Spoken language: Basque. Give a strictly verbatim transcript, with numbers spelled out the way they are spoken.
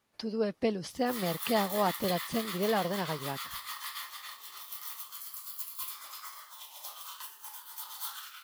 Onartu du epe luzean merkeago ateratzen direla ordenagailuak.